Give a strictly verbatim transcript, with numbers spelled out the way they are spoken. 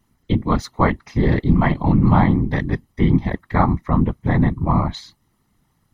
It was quite clear in my own mind that the thing had come from the planet Mars.